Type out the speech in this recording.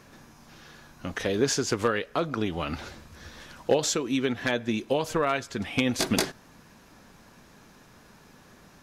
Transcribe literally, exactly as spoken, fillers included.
Okay, this is a very ugly one. Also even had the authorized enhancement